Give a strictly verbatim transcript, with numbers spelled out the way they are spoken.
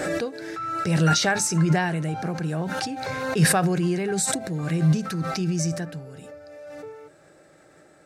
per lasciarsi guidare dai propri occhi e favorire lo stupore di tutti i visitatori.